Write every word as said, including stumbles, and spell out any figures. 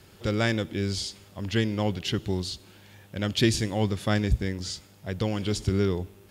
The lineup is, I'm draining all the triples, and I'm chasing all the finer things. I don't want just a little.